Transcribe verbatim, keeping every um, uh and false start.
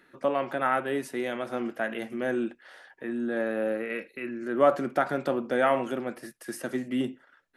طلع مكان عادة ايه سيئة، مثلا بتاع الإهمال، ال... ال... الوقت اللي بتاعك انت بتضيعه من غير ما تس- تستفيد بيه.